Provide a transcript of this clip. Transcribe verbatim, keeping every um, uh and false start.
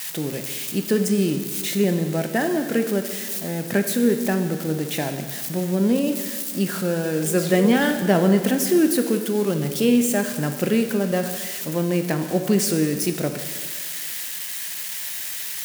тури. І тоді члени борда, наприклад, працюють там викладачами, бо вони, їх завдання, да, вони транслюють цю культуру на кейсах, на прикладах, вони там описують ці проблеми.